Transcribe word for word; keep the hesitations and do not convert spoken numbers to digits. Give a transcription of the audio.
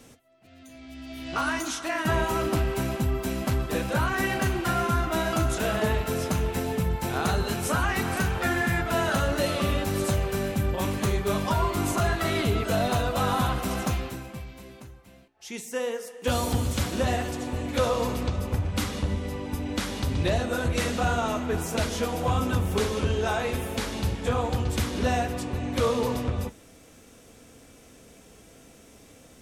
Ein Stern, der deinen Namen trägt, alle Zeiten überlebt und über unsere Liebe wacht. She says, don't let go, never give up, it's such a wonderful life. Don't let go.